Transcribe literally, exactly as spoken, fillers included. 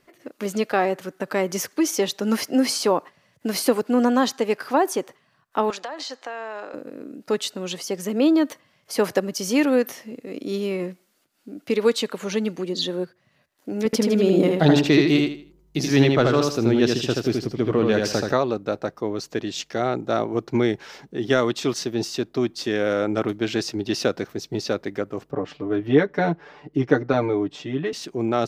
возникает вот такая дискуссия, что ну, ну все, ну все, вот ну на наш-то век хватит, а уж дальше-то точно уже всех заменят, все автоматизируют, и переводчиков уже не будет живых. Но тем, тем не менее. Анечка, и, извини, пожалуйста, но я сейчас выступлю в роли аксакала, да, такого старичка. Да, вот мы, я учился в институте на рубеже семидесятых-восьмидесятых годов прошлого века, и когда мы учились, у нас